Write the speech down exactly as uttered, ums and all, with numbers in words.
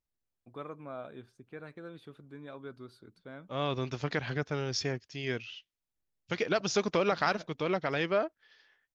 مجرد ما يفتكرها كده بيشوف الدنيا ابيض واسود، فاهم؟ اه، ده انت فاكر حاجات انا ناسيها كتير. فاكر؟ لا بس انا كنت اقول لك، عارف كنت اقول لك على ايه بقى؟